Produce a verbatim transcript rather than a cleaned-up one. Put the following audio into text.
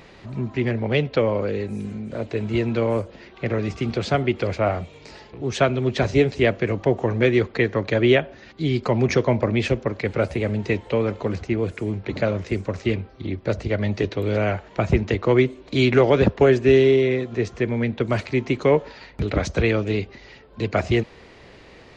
En un primer momento, en, atendiendo en los distintos ámbitos, a, usando mucha ciencia pero pocos medios, que es lo que había, y con mucho compromiso porque prácticamente todo el colectivo estuvo implicado al cien por ciento y prácticamente todo era paciente COVID. Y luego, después de, de este momento más crítico, el rastreo de, de pacientes.